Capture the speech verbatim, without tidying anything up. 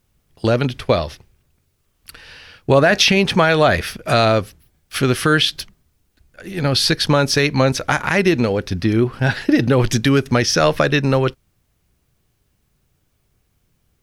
eleven to twelve. Well, that changed my life. Uh, for the first, you know, six months, eight months, I, I didn't know what to do. I didn't know what to do with myself. I didn't know what